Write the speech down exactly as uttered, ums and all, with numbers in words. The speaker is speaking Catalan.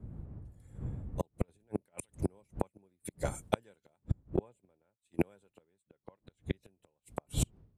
El present encàrrec no es pot modificar, allargar o esmenar si no és a través d'acord escrit entre les parts.